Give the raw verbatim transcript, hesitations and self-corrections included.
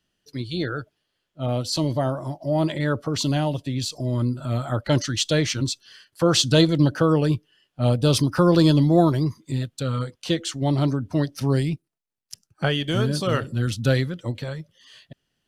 me here, uh, some of our on-air personalities on uh, our country stations. First, David McCurley uh, does McCurley in the Morning. It uh, Kicks one hundred point three. How you doing, uh, sir? There's David. Okay.